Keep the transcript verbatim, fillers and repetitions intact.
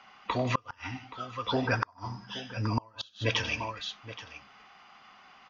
Paul Verlaine, Paul Gauguin, and Maurice Maeterlinck.